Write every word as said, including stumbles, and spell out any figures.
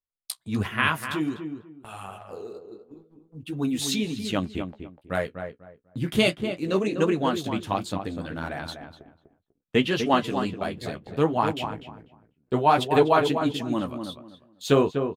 You have to, uh, when you see these young people, right? You can't, nobody nobody wants to be taught something when they're not asking. They just want you to lead by example. They're watching. They're watching. They're watching each one of us. So